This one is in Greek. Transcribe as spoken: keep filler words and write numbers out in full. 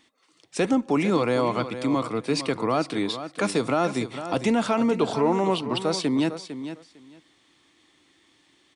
Θα ήταν πολύ ωραίο, αγαπητοί μου ακροατές και ακροάτριες, κάθε βράδυ, αντί να χάνουμε τον χρόνο μας μπροστά σε μια